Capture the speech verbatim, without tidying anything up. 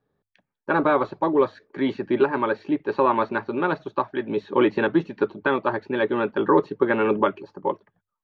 Tänapäevase pagulaskriisi tõid lähemale Slite sadamas nähtud mälestustahvlid, mis olid sinna püstitatud tänutäheks neljakümnendatel Rootsi põgenenud baltlaste poolt.